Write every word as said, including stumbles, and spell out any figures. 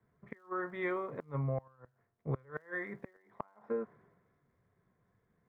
peer review in the more literary theory classes.